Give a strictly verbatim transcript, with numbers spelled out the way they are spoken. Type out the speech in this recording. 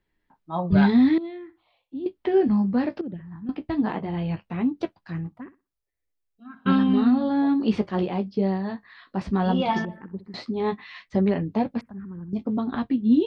Mau nggak? Nah, itu nobar tuh udah lama kita nggak ada layar tancap kan, Kak? Mm-mm. Malam-malam, ih sekali aja. Pas malam Iya. tujuh belas Agustusnya, sambil entar pas tengah malamnya kembang api.